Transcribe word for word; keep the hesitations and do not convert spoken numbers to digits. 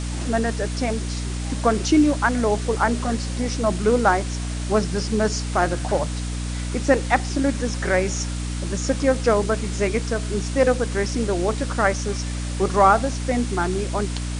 minute attempt to continue unlawful, unconstitutional blue lights was dismissed by the court. It's an absolute disgrace that the City of Joburg executive, instead of addressing the water crisis, would rather spend money on